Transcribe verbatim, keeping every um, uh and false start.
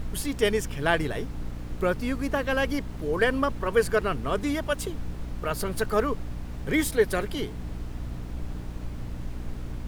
उसी टेनिस खेलाडीलाई प्रतियोगिताका लागि पोल्यान्डमा प्रवेश गर्न नदिएपछि प्रशंसकहरू रिसले चर्किए।